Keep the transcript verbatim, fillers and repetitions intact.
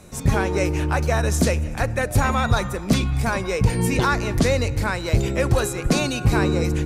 Kanye, I gotta say, at that time I'd like to meet Kanye. See, I invented Kanye, it wasn't any Kanye's.